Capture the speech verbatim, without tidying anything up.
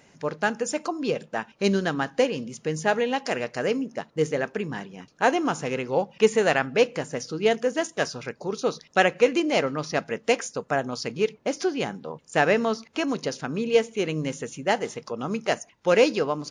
importante se convierta en una materia indispensable en la carga académica desde la primaria. Además, agregó que se darán becas a estudiantes de escasos recursos para que el dinero no sea pretexto para no seguir estudiando. Sabemos que muchas familias tienen necesidades económicas, por ello vamos